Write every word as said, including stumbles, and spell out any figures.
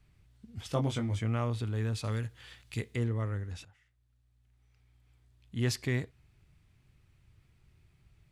estamos emocionados de la idea de saber que Él va a regresar. Y es que